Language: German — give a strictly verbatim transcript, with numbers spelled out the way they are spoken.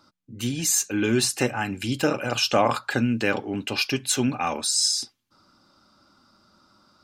Dies löste ein Wiedererstarken der Unterstützung aus.